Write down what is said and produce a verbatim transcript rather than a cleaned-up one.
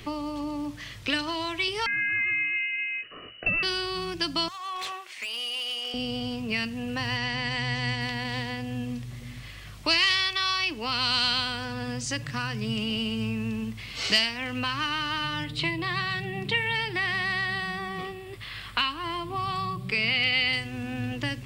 Oh, glory to the Bourguignon man. When I was a colleen, there marching under a land, I woke in